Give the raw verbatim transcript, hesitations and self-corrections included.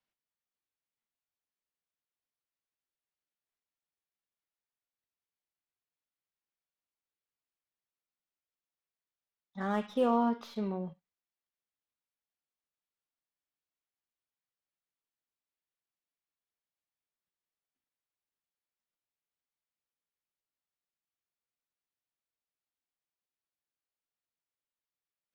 Ai, que ótimo.